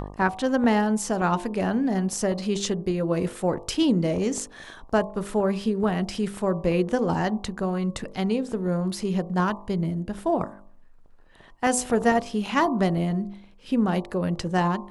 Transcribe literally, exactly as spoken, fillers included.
After the man set off again and said he should be away fourteen days, but before he went he forbade the lad to go into any of the rooms he had not been in before. As for that he had been in, he might go into that,